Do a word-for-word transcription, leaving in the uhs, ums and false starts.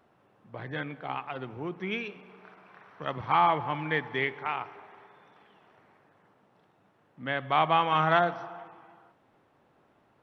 भजन का अद्भुत ही प्रभाव हमने देखा। मैं बाबा महाराज